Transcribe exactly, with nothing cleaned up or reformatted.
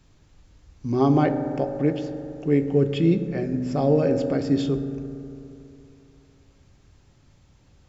Marmite pork ribs, kuih kochi, and sour and spicy soup.